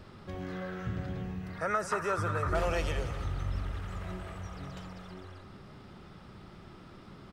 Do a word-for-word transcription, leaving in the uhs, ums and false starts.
Hemen seti hazırlayın. Ben oraya geliyorum.